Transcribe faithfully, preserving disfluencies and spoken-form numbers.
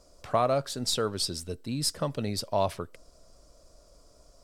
products and services that these companies offer